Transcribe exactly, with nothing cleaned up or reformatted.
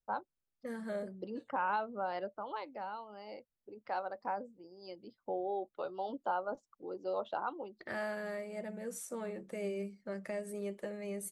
sabe? Aham. Brincava, era tão legal, né? Brincava na casinha, de roupa, montava as coisas, eu gostava muito. Ai, era meu sonho ter uma casinha também, assim,